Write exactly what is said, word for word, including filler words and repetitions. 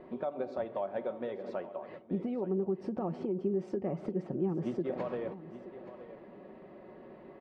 現今嘅世代係個咩嘅世代？以至於我們能夠知道現今嘅世代是個什麼樣的世代。